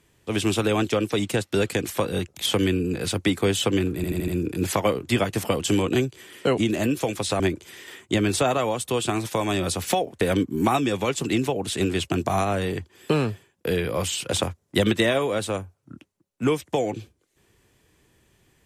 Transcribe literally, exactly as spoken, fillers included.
Og hvis man så laver en John fra Ikast, bedre kendt for, øh, som en, altså B K S, som en, en, en, en forrøv, direkte frøv til munden, ikke? I en anden form for sammenhæng, jamen så er der jo også store chancer for, at man jo altså får, det er meget mere voldsomt indvortes, end hvis man bare, øh, mm. øh, også, altså, jamen det er jo altså luftborn,